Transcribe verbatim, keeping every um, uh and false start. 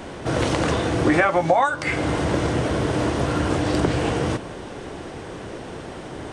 We have a mark.